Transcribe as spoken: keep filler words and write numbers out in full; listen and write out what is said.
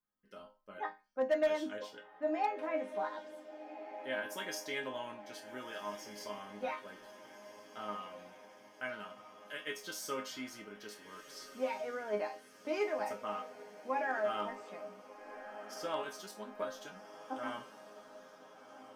though. But yeah, but the man, I sh- I sh- the man kind of slaps. Yeah, it's like a standalone, just really awesome song. Yeah. That, like, um, I don't know. It's just so cheesy, but it just works. Yeah, it really does. But either way, it's a bop. What are our um, questions? So it's just one question. Okay. Um,